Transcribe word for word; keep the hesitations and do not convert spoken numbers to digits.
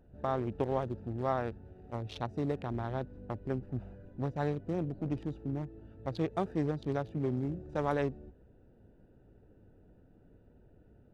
pas le droit de pouvoir euh, chasser les camarades en plein cours. Bon, ça représente beaucoup de choses pour moi. Parce qu'en faisant cela sur le mur, ça va les